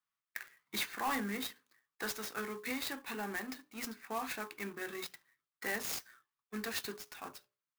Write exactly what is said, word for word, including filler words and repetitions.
Ich freue mich, dass das Europäische Parlament diesen Vorschlag im Bericht Deß unterstützt hat.